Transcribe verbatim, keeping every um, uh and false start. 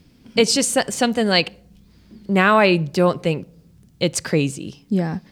it's just something like now I don't think it's crazy. Yeah.